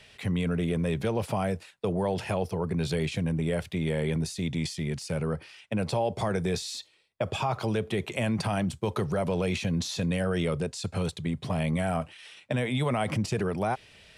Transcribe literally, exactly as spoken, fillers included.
community, and they vilify the World Health Organization and the F D A and the C D C, et cetera. And it's all part of this apocalyptic end times Book of Revelation scenario that's supposed to be playing out. And you and I consider it laughable